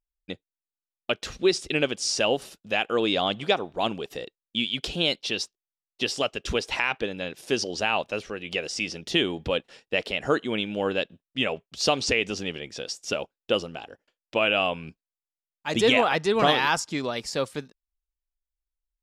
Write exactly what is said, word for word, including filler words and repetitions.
a twist in and of itself that early on, you got to run with it. You you can't just just let the twist happen and then it fizzles out. That's where you get a season two, but that can't hurt you anymore. That, you know, some say it doesn't even exist, so it doesn't matter. But um, I did yeah, want, I did want probably, to ask you, like, so for